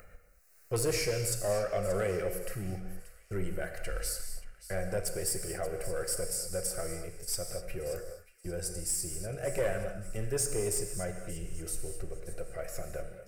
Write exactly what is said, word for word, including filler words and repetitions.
positions are an array of two, three vectors. And that's basically how it works. That's, that's how you need to set up your U S D scene. And again, in this case, it might be useful to look at the Python demo.